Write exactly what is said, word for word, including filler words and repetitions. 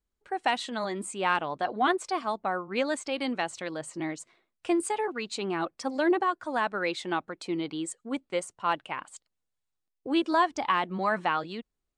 professional in Seattle that wants to help our real estate investor listeners, consider reaching out to learn about collaboration opportunities with this podcast. We'd love to add more value